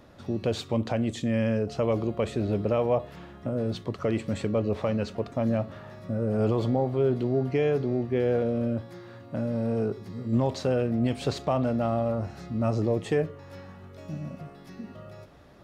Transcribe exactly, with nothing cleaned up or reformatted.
Tu też spontanicznie cała grupa się zebrała. Spotkaliśmy się, bardzo fajne spotkania, rozmowy długie, długie noce nieprzespane na, na zlocie.